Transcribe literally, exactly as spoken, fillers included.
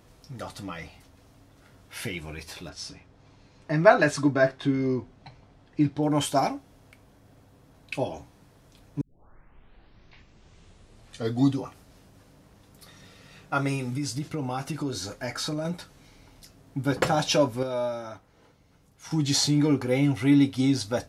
not my favorite, let's say. And then let's go back to Il Pornostar. Oh, a good one. I mean, this Diplomatico is excellent. The touch of uh, Fuji single grain really gives that